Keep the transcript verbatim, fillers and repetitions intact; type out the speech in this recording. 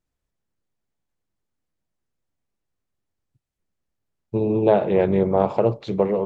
لا يعني ما خرجتش بره